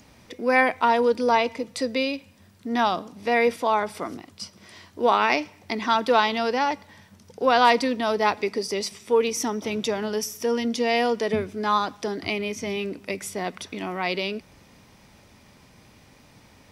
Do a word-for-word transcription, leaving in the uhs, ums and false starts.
Where I would like it to be? No, very far from it. Why? And how do I know that? Well, I do know that because there's forty-something journalists still in jail that have not done anything except, you know, writing.